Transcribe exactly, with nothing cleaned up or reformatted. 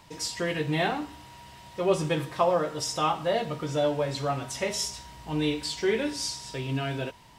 Extruded now. There was a bit of colour at the start there because they always run a test on the extruders, so you know that